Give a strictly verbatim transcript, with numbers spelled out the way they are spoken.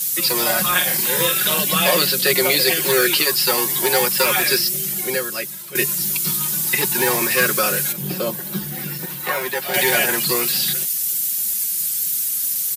Some of that. All of us have taken music when we were kids, so we know what's up. It just, we never like put it, hit the nail on the head about it. So, yeah, we definitely do have that influence.